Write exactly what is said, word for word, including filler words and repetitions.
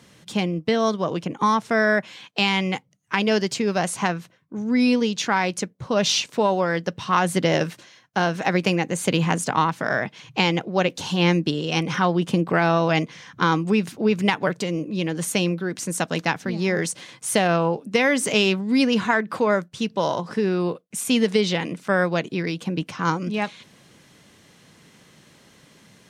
can build, what we can offer. And I know the two of us have really tried to push forward the positive of everything that the city has to offer and what it can be and how we can grow. And um, we've we've networked in, you know, the same groups and stuff like that for yeah. years. So there's a really hardcore of people who see the vision for what Erie can become. Yep.